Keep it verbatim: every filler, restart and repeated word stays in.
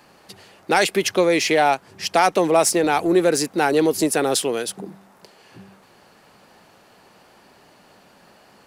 Najšpičkovejšia štátom vlastnená univerzitná nemocnica na Slovensku.